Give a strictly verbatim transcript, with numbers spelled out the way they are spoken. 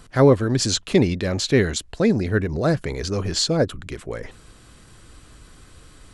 However, Missus Kinney downstairs plainly heard him laughing as though his sides would give way.